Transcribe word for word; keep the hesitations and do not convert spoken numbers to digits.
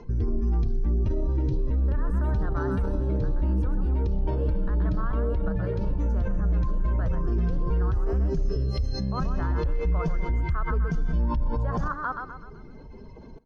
और स्थापित की, जहां अब